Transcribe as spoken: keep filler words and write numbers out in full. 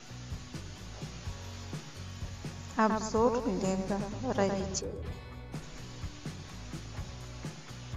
Обзор лего Раввити.